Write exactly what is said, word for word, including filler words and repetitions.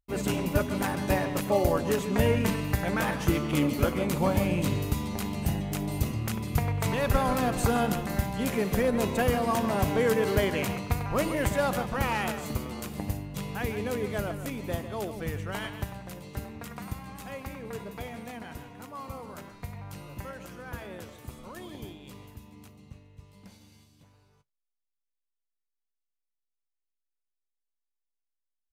I've seen plucking like that before, just me and my chicken plucking queen. Step on up, son, you can pin the tail on the bearded lady. Win yourself a prize. Hey, you know you gotta feed that goldfish, right? Hey, you with the bandana, come on over. The first try is free.